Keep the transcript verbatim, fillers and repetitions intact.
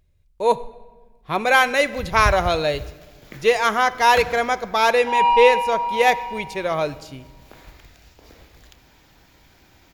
ओह, हमरा नहि बुझा रहल अछि जे अहाँ कार्यक्रमक बारेमे फेरसँ किएक पूछि रहल छी।